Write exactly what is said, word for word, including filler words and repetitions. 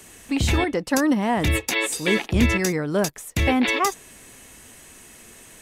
Be sure to turn heads. Sleek interior looks. Fantastic.